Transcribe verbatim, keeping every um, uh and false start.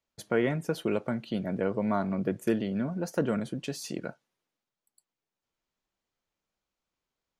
Esperienza sulla panchina del Romano De Zelino la stagione successiva.